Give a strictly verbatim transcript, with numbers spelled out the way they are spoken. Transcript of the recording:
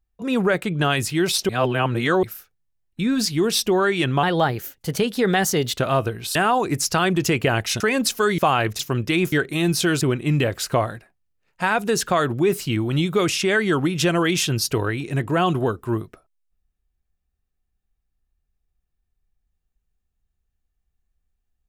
me recognize your story. Use your story in my life to take your message to others. Now it's time to take action. Transfer five from Dave your answers to an index card. Have this card with you when you go share your regeneration story in a groundwork group.